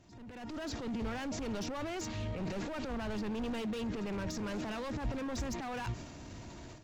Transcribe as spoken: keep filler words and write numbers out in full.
Las temperaturas continuarán siendo suaves, entre cuatro grados de mínima y veinte de máxima. En Zaragoza tenemos a esta hora